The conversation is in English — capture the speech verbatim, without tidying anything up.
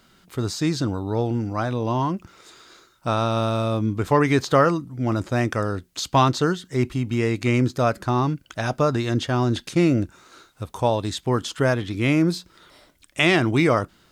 For the season, we're rolling right along. Um, before we get started, I want to thank our sponsors, A P B A Games dot com, A P A, the unchallenged king of quality sports strategy games. And we are